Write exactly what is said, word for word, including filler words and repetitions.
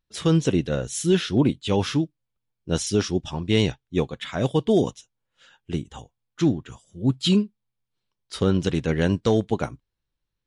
村子里的私塾里教书，那私塾旁边呀有个柴火垛子，里头住着狐精，村子里的人都不敢